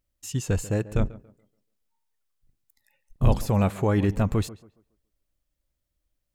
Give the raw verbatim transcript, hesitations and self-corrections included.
six à sept. Or sans la foi il est impossible